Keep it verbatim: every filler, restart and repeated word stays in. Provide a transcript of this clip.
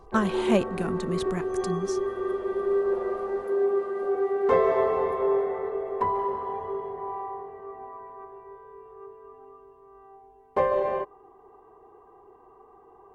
I hate going to Miss Braxton's.